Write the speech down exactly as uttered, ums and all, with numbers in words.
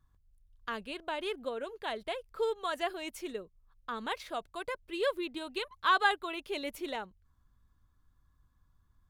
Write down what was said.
আগের বারের গরমকালটায় খুব মজা হয়েছিল। আমার সবকটা প্রিয় ভিডিও গেম আবার করে খেলেছিলাম।